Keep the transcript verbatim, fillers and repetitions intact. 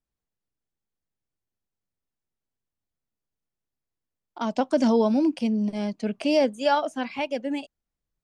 اعتقد هو ممكن تركيا دي اقصر حاجة، بما